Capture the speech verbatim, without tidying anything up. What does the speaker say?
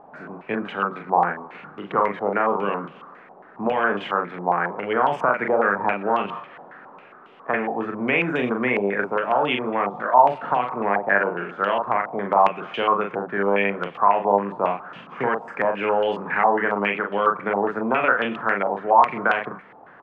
interns of mine. He'd go into another room, more interns of mine, and we all sat together and had lunch. And what was amazing to me is they're all eating lunch, they're all talking like editors. They're all talking about the show that they're doing, the problems, the short schedules, and how are we going to make it work. And there was another intern that was walking back and